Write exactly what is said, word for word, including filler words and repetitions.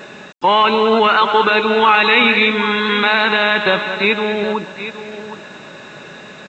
قالوا وأقبلوا عليهم ماذا تفقدون